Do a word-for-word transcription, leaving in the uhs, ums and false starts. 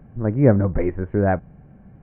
Like, you have no basis for that.